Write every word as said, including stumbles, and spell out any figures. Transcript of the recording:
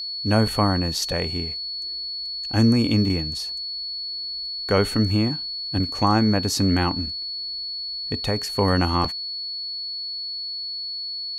No foreigners stay here. Only Indians. Go from here and climb Medicine Mountain. It takes four and a half.